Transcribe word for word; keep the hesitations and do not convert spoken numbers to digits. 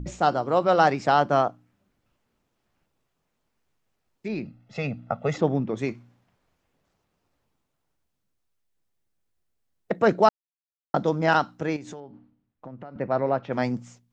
è stata proprio la risata. Sì, sì, a questo punto sì. E poi qua mi ha preso con tante parolacce, ma in-